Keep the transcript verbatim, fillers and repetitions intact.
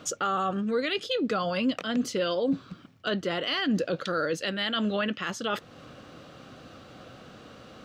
Um, we're gonna keep going until a dead end occurs, and then I'm going to pass it off.